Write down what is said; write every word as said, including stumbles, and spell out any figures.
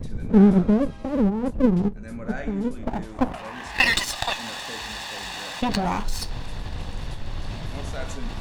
to the next one. And then what I usually do is end the stage and taking the stage right. Once that's in